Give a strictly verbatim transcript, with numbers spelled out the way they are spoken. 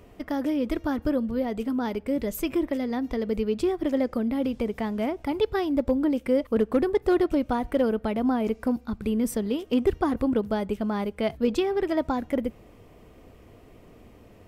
அதுக்காக எதிர்பார்ப்பு ரொம்பவே அதிகமா இருக்கு. ரசிகர்கள் எல்லாம் தளபதி விஜய் அவர்களை கொண்டாடிட்டு இருக்காங்க. கண்டிப்பா இந்த பொங்கலுக்கு ஒரு குடும்பத்தோடு போய் பார்க்கிற ஒரு படமா இருக்கும் அப்படின்னு சொல்லி எதிர்பார்ப்பும் ரொம்ப அதிகமா இருக்கு. விஜய் அவர்களை பார்க்கறதுக்கு